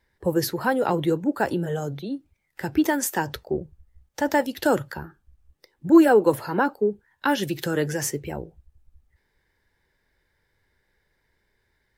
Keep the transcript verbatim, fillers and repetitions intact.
Po wysłuchaniu audiobooka i melodii kapitan statku, tata Wiktorka, bujał go w hamaku, aż Wiktorek zasypiał.